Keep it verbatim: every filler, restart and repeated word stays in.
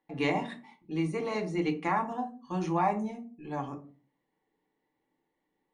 la guerre, les élèves et les cadres rejoignent leur